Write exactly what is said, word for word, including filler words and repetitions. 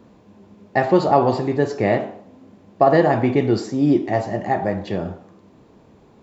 At first I was a little scared but then I began to see it as an adventure